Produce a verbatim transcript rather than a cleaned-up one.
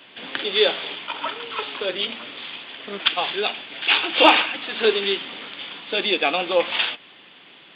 进去了，侧踢，好，知道，哇，是侧进去，侧踢的假动作。